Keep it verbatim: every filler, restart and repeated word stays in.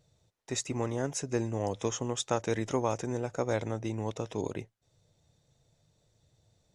Testimonianze del nuoto sono state ritrovate nella caverna dei nuotatori.